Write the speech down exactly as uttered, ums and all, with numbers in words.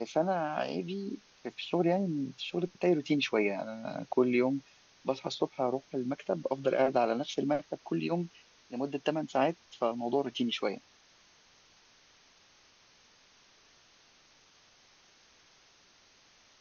بس انا عيبي في الشغل، يعني إن الشغل بتاعي روتيني شويه. يعني انا كل يوم بصحى الصبح اروح المكتب، افضل قاعد على نفس المكتب كل يوم لمده ثماني ساعات، فالموضوع روتيني شويه.